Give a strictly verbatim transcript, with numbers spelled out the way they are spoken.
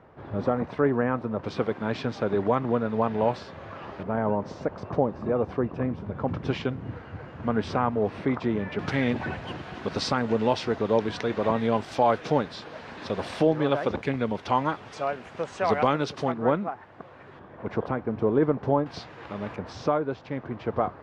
There's only three rounds in the Pacific Nations, so they're one win and one loss, and they are on six points. The other three teams in the competition, Manu Samoa, Fiji and Japan, with the same win-loss record obviously, but only on five points. So the formula for the Kingdom of Tonga is a bonus point win, which will take them to eleven points, and they can sew this championship up.